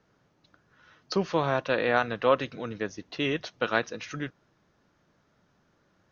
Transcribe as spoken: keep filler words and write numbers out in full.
Zuvor hatte er an der dortigen Universität bereits ein Studium